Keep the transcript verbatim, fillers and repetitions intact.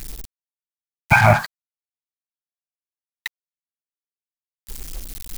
Ajá.